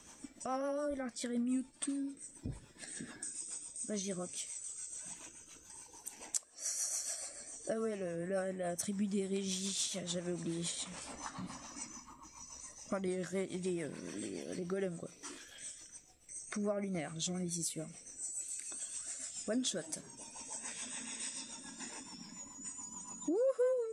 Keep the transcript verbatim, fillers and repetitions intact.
Oh, il a retiré Mewtwo. Bah, j'y rock. Ah ouais, le, la, la tribu des régies, j'avais oublié. Enfin, les, les, euh, les, les golems, quoi. Pouvoir lunaire, j'en ai ici sûr. One shot. Wouhou!